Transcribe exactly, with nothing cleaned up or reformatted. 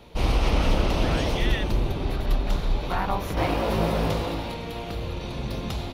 Try again. Rattlesnake.